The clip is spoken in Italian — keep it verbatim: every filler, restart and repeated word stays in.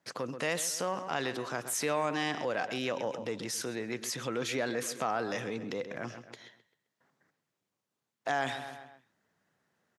al contesto, all'educazione. Ora, io ho degli studi di psicologia alle spalle, quindi... Eh,